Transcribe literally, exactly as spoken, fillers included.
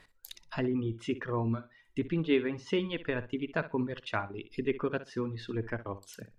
Agli inizi Chrome dipingeva insegne per attività commerciali e decorazioni sulle carrozze.